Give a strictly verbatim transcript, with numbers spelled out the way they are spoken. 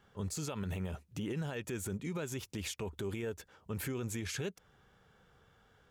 und Zusammenhänge. Die Inhalte sind übersichtlich strukturiert und führen Sie Schritt